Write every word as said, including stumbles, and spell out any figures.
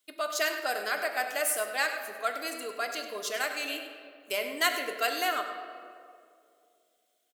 पक्षान कर्नाटकांतल्या सगळ्यांक फुकट वीज दिवपाची घोशणा केली तेन्ना तिडकल्लें हांव.